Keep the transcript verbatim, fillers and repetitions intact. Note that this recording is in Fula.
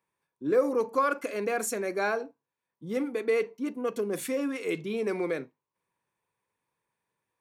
lewru korka e nder Sénégal yimɓe ɓe tiitnoto no feewi e diine mumen.